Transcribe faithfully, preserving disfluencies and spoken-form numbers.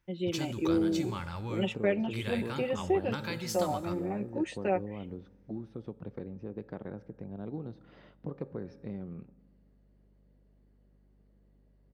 Imagina, Ducanaci eu Manawar, nas pernas costumo गिरायकांक preferir a seda, आवडना काय porque sei दिसतं lá, não, मका? não me de custa. acuerdo a los gustos o preferencias de carreras que tengan algunos, porque pues em,